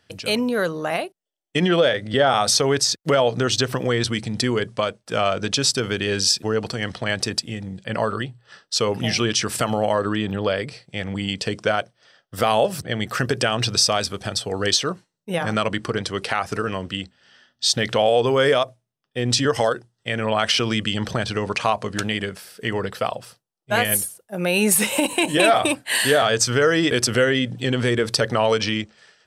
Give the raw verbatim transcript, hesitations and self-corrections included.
In, in your leg? In your leg, yeah. So it's, well, there's different ways we can do it, but uh, the gist of it is we're able to implant it in an artery. So okay. usually it's your femoral artery in your leg, and we take that valve and we crimp it down to the size of a pencil eraser. Yeah. And that'll be put into a catheter, and it'll be snaked all the way up into your heart, and it'll actually be implanted over top of your native aortic valve. That's and, amazing. yeah. Yeah. It's very, it's a very innovative technology.